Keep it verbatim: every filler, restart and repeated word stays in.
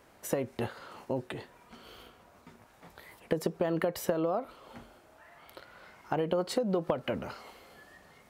সাইডটা। ওকে, এটা হচ্ছে প্যান্ট কাট সালোয়ার, আর এটা হচ্ছে দোপাট্টাটা।